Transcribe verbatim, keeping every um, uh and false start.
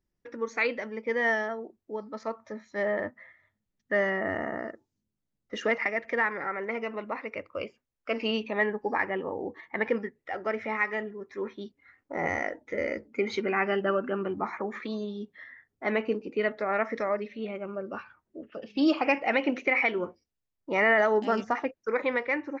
رحت بورسعيد قبل كده واتبسطت في في في شوية حاجات كده عم- عملناها جنب البحر، كانت كويسة. كان في كمان ركوب عجل وأماكن بتأجري فيها عجل وتروحي آه، ت- تمشي بالعجل دوت جنب البحر. وفي أماكن كتيرة بتعرفي تقعدي فيها جنب البحر، وفي حاجات أماكن كتيرة حلوة. يعني أنا لو ايوه. بنصحك تروحي مكان، تروحي